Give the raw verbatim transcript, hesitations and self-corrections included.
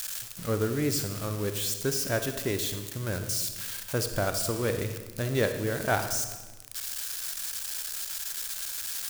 or the reason on which this agitation commenced has passed away, and yet we are asked,